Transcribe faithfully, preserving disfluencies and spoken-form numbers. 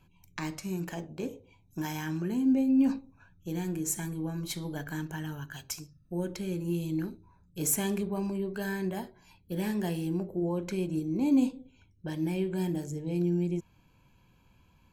ate enkadde nga ya mulembe nnyo era ng'esangibwa mu kibuga Kampala wakati. Wooteeri eno esangibwa mu Uganda era nga y'emu ku wooteeri ennene bannayuganda ze beenyumiriza.